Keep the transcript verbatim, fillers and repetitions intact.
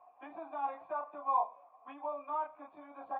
This is not acceptable. We will not continue this